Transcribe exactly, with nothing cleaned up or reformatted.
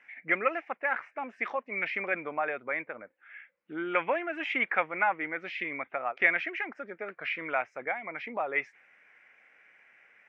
גם לא לפתח סתם שיחות עם נשים רנדומליות באינטרנט. לבוא עם איזושהי כוונה ועם איזושהי מטרה. כי אנשים שהם קצת יותר קשים להשגה הם אנשים בעלי...